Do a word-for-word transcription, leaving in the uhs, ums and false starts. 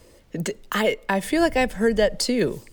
I, I feel like I've heard that too.